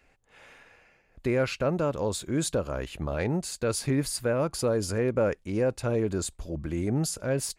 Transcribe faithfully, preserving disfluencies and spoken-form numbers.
Der Standard aus Österreich meint, das Hilfswerk sei selber eher Teil des Problems als